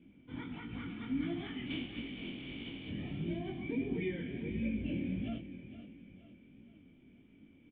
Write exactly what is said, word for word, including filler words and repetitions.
Weird.